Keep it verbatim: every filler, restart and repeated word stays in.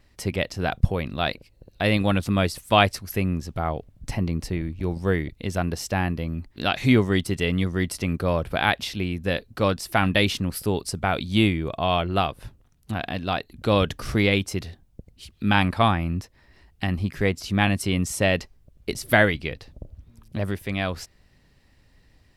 to get to that point. Like, I think one of the most vital things about tending to your root is understanding like who you're rooted in. You're rooted in God, but actually that God's foundational thoughts about you are love. Uh, like God created mankind and he created humanity and said it's very good. Everything else